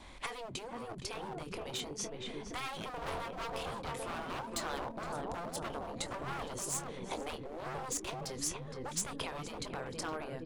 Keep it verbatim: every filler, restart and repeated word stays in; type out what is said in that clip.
Having duly obtained their commissions, they and the men blockaded for a long time all the boats belonging to the Royalists, and made numerous captives, which they carried into Barataria.